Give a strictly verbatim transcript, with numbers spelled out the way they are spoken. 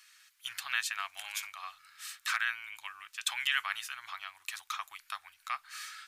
인터넷이나 뭔가 다른 걸로 이제 전기를 많이 쓰는 방향으로 계속 가고 있다 보니까